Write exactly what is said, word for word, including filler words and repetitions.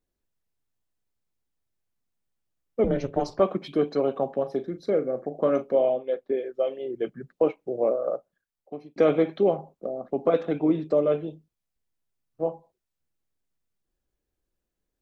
Oui, mais je pense pas que tu dois te récompenser toute seule. Ben, pourquoi ne pas emmener tes amis les plus proches pour euh, profiter avec toi? Ben, faut pas être égoïste dans la vie. Tu vois.